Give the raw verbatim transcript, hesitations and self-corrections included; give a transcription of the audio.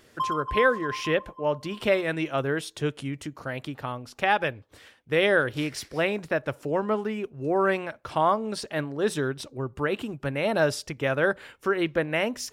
to repair your ship while D K and the others took you to Cranky Kong's cabin. There, he explained that the formerly warring Kongs and lizards were breaking bananas together for a Bananks